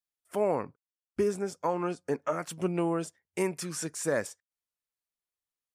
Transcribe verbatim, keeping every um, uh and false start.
form business owners and entrepreneurs into success.